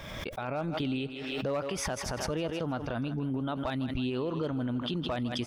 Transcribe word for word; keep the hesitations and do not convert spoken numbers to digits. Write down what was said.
आराम के लिए दवा के साथ साथ पर्याप्त मात्रा में गुनगुना पानी पिए और गर्म नमकीन पानी के